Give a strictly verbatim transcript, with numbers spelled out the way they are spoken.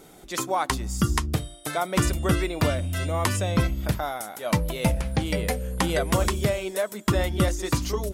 Just watch this. Gotta make some grip anyway, you know what I'm saying? Haha, yo, yeah, yeah, yeah, money ain't everything, yes, it's true.